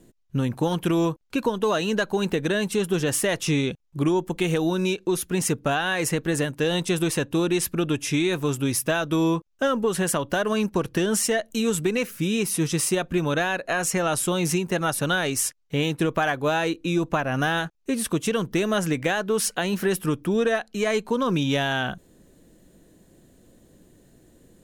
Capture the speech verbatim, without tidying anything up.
No encontro, que contou ainda com integrantes do G sete, grupo que reúne os principais representantes dos setores produtivos do Estado, ambos ressaltaram a importância e os benefícios de se aprimorar as relações internacionais entre o Paraguai e o Paraná e discutiram temas ligados à infraestrutura e à economia.